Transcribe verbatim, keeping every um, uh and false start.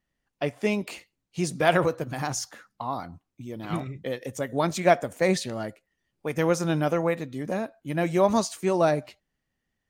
I think he's better with the mask on, you know, it, it's like, once you got the face, you're like, wait, there wasn't another way to do that. You know, you almost feel like